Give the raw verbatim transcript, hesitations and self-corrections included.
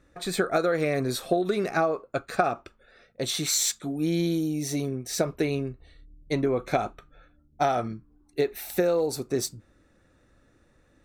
Just her other hand is holding out a cup, and she's squeezing something into a cup. Um, it fills with this